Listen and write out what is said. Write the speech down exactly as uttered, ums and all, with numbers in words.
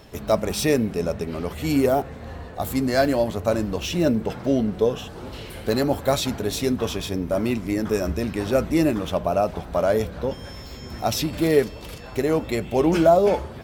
Está presente la tecnología. A fin de año vamos a estar en doscientos puntos. Tenemos casi trescientos sesenta mil clientes de Antel que ya tienen los aparatos para esto. Así que creo que por un lado